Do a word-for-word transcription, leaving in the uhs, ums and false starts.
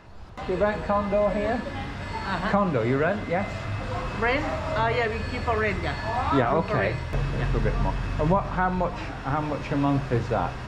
You rent condo here? Uh-huh. Condo, you rent, yes? Rent? Uh, yeah, we keep for rent, yeah. Yeah, okay. Rent. Yeah. A bit more. And what? How much? How much a month is that?